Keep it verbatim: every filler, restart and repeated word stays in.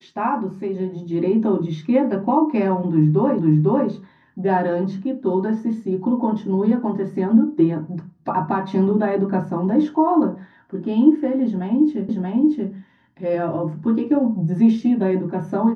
Estado, seja de direita ou de esquerda, qualquer um dos dois, dos dois garante que todo esse ciclo continue acontecendo dentro, a partir da educação da escola. Porque, infelizmente, infelizmente é, por que, que eu desisti da educação